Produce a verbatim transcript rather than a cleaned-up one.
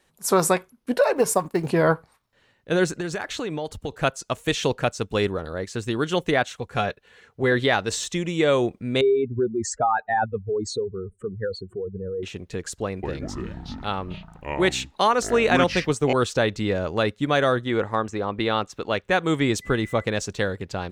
So I was like, did I miss something here? And there's there's actually multiple cuts, official cuts of Blade Runner, right? So there's the original theatrical cut where, yeah, the studio made Ridley Scott add the voiceover from Harrison Ford, the narration, to explain things. Um, which, honestly, I don't think was the worst idea. Like, you might argue it harms the ambiance, but, like, that movie is pretty fucking esoteric at times.